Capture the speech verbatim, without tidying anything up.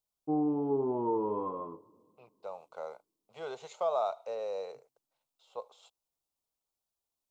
O... Então, cara. Viu, deixa eu te falar. É... Só,